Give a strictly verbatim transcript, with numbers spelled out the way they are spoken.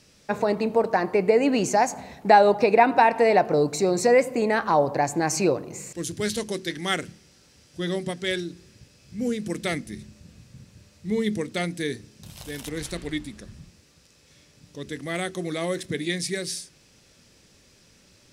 Una fuente importante de divisas, dado que gran parte de la producción se destina a otras naciones. Por supuesto, Cotecmar juega un papel muy importante, muy importante dentro de esta política. Cotecmar ha acumulado experiencias